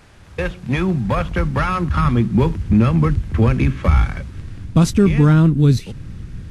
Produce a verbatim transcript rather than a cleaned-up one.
This new Buster Brown comic book, number twenty-five. Buster yeah. Brown was